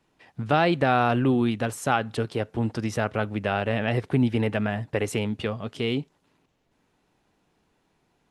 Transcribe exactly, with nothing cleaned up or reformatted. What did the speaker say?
Vai da lui, dal saggio che appunto ti saprà guidare, e quindi viene da me, per esempio, ok?